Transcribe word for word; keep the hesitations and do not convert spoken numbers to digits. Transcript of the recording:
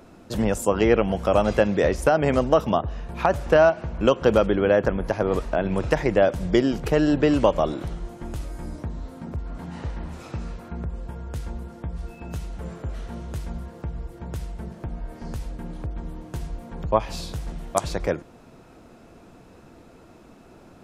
حجمه الصغير مقارنة بأجسامهم الضخمة، حتى لقب بالولايات المتحدة بالكلب البطل. وحش وحش كلب.